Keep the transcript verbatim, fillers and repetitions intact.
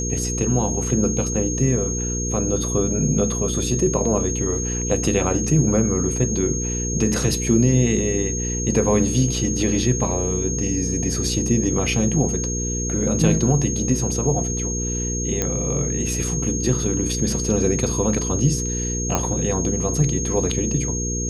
mais c'est tellement un reflet de notre personnalité, euh, enfin de notre, notre société, pardon, avec euh, la télé-réalité ou même le fait de d'être espionné et, et d'avoir une vie qui est dirigée par euh, des, des sociétés, des machins et tout, en fait. Que Mm. indirectement, t'es guidé sans le savoir, en fait, tu vois. Et, euh, et c'est fou de le dire, le film est sorti dans les années quatre-vingts quatre-vingt-dix, alors qu'en et en deux mille vingt-cinq, il est toujours d'actualité, tu vois.